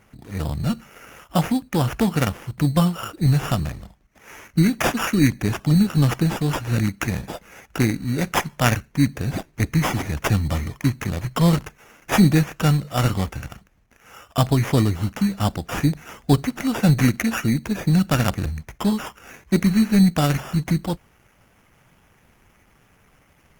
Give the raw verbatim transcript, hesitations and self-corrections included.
αιώνα, αφού το αυτόγραφο του Μπαχ είναι χαμένο. Οι έξι σουίτες που είναι γνωστές ως γαλλικές και οι έξι παρτίτες, επίσης για τσέμπαλο ή κλαβικόρτ, συνδέθηκαν αργότερα. Από ηχολογική άποψη, ο τίτλος αγγλικές σουίτες είναι παραπλανητικός επειδή δεν υπάρχει τίποτα